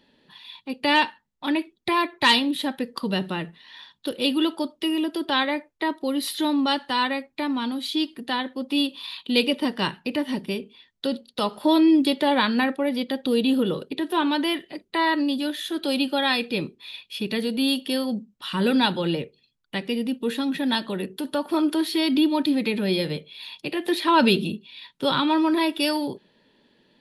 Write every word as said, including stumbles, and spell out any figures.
একটা অনেকটা টাইম সাপেক্ষ ব্যাপার। তো এগুলো করতে গেলে তো তার একটা পরিশ্রম বা তার একটা মানসিক তার প্রতি লেগে থাকা এটা থাকে। তো তখন যেটা রান্নার পরে যেটা তৈরি হলো এটা তো আমাদের একটা নিজস্ব তৈরি করা আইটেম। সেটা যদি কেউ ভালো না বলে, তাকে যদি প্রশংসা না করে, তো তখন তো সে ডিমোটিভেটেড হয়ে যাবে। এটা তো স্বাভাবিকই। তো আমার মনে হয় কেউ